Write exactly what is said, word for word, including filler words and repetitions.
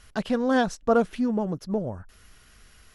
I can last but a few moments more."